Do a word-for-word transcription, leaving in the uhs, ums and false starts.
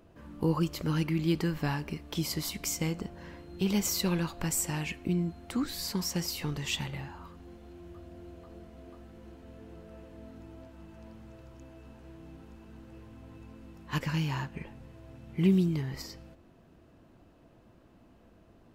au rythme régulier de vagues qui se succèdent et laissent sur leur passage une douce sensation de chaleur. Agréable, lumineuse.